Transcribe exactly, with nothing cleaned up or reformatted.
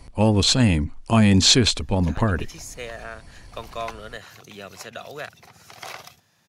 All the same, I insist upon the party.